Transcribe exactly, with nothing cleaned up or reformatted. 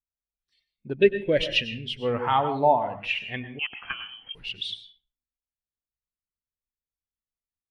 The big questions were how large and what forces.